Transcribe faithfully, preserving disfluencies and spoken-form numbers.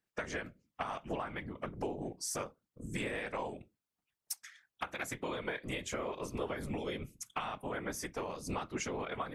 Takže a volajme k Bohu s vierou. A teraz si povieme niečo z Novej zmluvy a povieme si to z Matúšovho evanjelia.